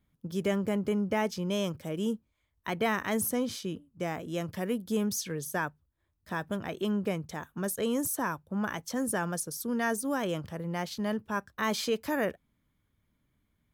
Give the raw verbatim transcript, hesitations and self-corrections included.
Gidan gandun daji na Yankari a da an san shi da Yankari Game Reserve kafin a inganta matsayinsa kuma a canza masa suna zuwa Yankari National Park a shekarar